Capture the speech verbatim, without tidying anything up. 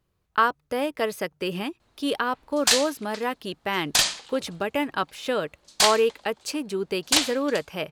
आप तय कर सकते हैं कि आपको रोज़मर्रा की पैंट, कुछ बटन अप शर्ट और एक अच्छे जूते की ज़रूरत है।